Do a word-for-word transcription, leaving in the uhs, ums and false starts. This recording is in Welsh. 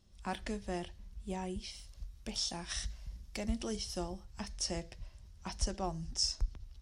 ar gyfer iaith bellach genedlaethol ateb at y bont.